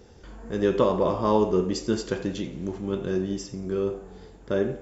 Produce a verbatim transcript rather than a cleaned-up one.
and they will talk about how the business strategic movement every single time